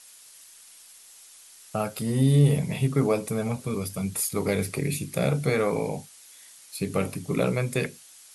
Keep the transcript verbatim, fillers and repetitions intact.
Aquí en México igual tenemos pues bastantes lugares que visitar, pero sí particularmente.